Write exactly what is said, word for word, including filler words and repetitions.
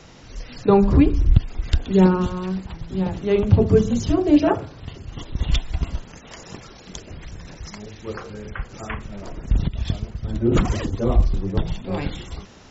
Donc oui, il y a, y, a, y a une proposition déjà. Un, deux, c'est bizarre, c'est brillant. Ouais.